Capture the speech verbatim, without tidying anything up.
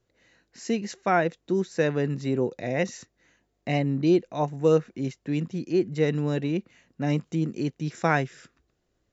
six five two seven zero S and date of birth is twenty eight January nineteen eighty five